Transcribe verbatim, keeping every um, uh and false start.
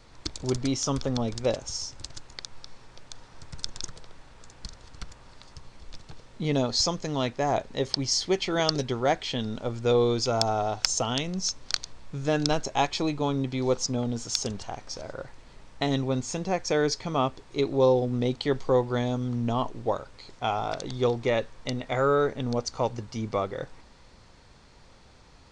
would be something like this. You know, something like that. If we switch around the direction of those uh, signs, then that's actually going to be what's known as a syntax error. And when syntax errors come up, it will make your program not work. Uh, you'll get an error in what's called the debugger.